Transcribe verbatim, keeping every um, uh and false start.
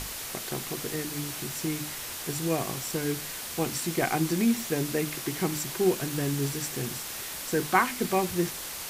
But I'll pop it in and you can see as well. So once you get underneath them, they become support and then resistance. So back above this